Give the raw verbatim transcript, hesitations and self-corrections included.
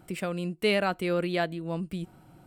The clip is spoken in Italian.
c'è un'intera teoria di One Piece